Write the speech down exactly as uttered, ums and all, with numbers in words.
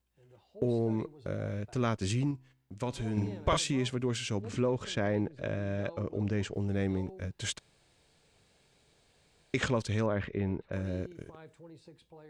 om uh, te laten zien wat hun passie is, waardoor ze zo bevlogen zijn uh, om deze onderneming uh, te starten. Ik geloof er heel erg in. Uh,